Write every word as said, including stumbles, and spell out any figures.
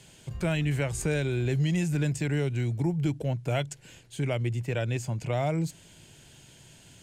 Temps universel, les ministres de l'Intérieur du groupe de contact sur la Méditerranée centrale